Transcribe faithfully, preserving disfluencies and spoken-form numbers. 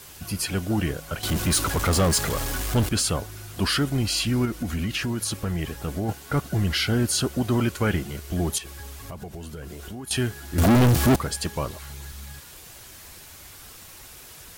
святителя Гурия, архиепископа Казанского. Он писал: «Душевные силы увеличиваются по мере того, как уменьшается удовлетворение плоти». Об обуздании плоти игумен Лука Степанов.